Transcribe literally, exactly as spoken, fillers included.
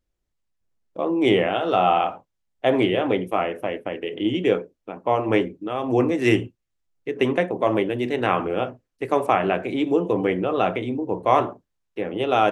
Có nghĩa là em nghĩ là mình phải phải phải để ý được là con mình nó muốn cái gì, cái tính cách của con mình nó như thế nào nữa, chứ không phải là cái ý muốn của mình nó là cái ý muốn của con. Kiểu như là